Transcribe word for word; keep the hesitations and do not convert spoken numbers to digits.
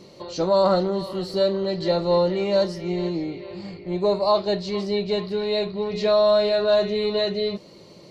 شما هنوز تو سن جوانی هستی. میگفت آخه چیزی که توی کوچه های مدینه دید